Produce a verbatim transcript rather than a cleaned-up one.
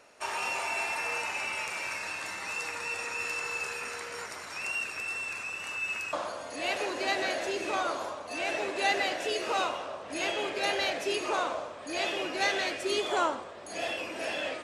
Nie budeme ticho, nie budeme ticho, nie budeme ticho, nie budeme ticho.